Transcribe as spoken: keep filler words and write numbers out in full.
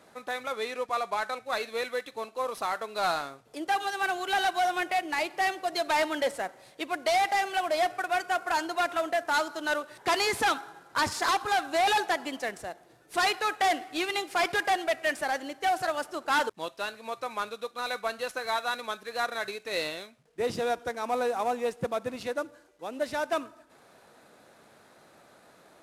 టైంలో వెయ్యి రూపాయల బాటల్కు ఐదు వేలు పెట్టి కొనుక్కోరు సాటంగా. ఇంతకుముందు మన ఊర్లలో పోదామంటే నైట్ టైం కొద్దిగా భయం ఉండేది సార్. ఇప్పుడు డే టైంలో కూడా ఎప్పుడు పడితే అప్పుడు అందుబాటులో ఉంటే తాగుతున్నారు. కనీసం ఆ షాపుల వేలలు తగ్గించండి sir. Five to ten evening five to ten పెట్టండి సార్. అది నిత్యావసర వస్తువు కాదు. మొత్తానికి మొత్తం మందు దుకాణాలే బంద్ చేస్తే కాదా అని మంత్రి గారిని అడిగితే దేశవ్యాప్తంగా అమలు అమలు చేస్తే మద్య నిషేధం వంద శాతం